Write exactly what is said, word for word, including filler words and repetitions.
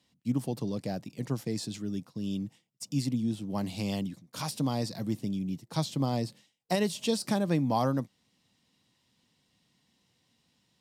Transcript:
beautiful to look at. The interface is really clean. It's easy to use with one hand. You can customize everything you need to customize. And it's just kind of a modern approach